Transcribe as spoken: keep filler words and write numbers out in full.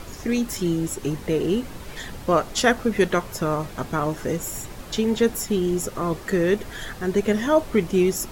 three teas a day, but check with your doctor about this. Ginger teas are good and they can help reduce